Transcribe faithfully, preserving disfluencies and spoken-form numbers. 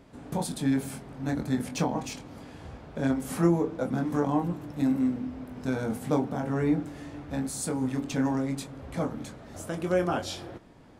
positive, negative charged um, through a membrane in the flow battery, and so you generate current. Thank you very much.